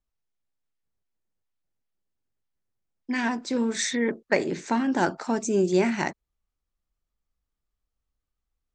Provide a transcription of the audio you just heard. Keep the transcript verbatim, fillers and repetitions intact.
那就是北方的，靠近沿海。